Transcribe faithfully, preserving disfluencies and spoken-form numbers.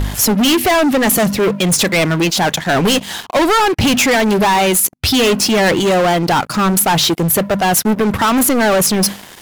So we found Vanessa through Instagram and reached out to her. We over on Patreon, you guys, P A T R E O N dot com slash you can sip with us. We've been promising our listeners